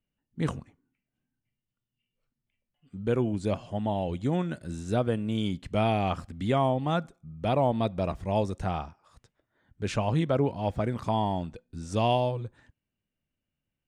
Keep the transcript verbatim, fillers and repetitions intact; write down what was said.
میخونیم: به روز همایون زو نیک بخت بیامد، برآمد بر افراز تخت. به شاهی بر او آفرین خواند زال،